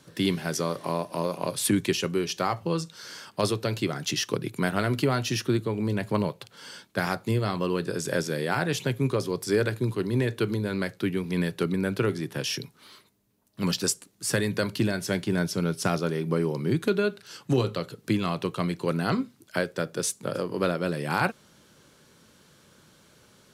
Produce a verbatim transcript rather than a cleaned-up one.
tímhez, a, a, a szűk és a bő stábhoz, az ottan kíváncsiskodik. Mert ha nem kíváncsiskodik, akkor minek van ott? Tehát nyilvánvaló, hogy ez ezzel jár, és nekünk az volt az érdekünk, hogy minél több mindent megtudjunk, minél több mindent rögzíthessünk. Most ezt szerintem kilencven-kilencvenöt százalékban jól működött. Voltak pillanatok, amikor nem, tehát ezt vele, vele jár.